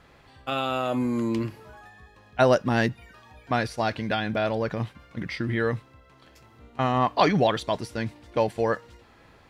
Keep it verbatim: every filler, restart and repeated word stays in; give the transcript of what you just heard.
Um, I let my my slacking die in battle like a like a true hero. Uh, oh, you water spout this thing. Go for it.